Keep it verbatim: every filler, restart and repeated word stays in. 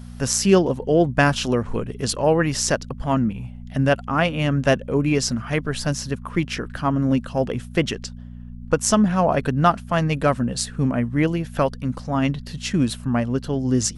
the seal of old bachelorhood is already set upon me, and that I am that odious and hypersensitive creature commonly called a fidget, but somehow I could not find the governess whom I really felt inclined to choose for my little Lizzie.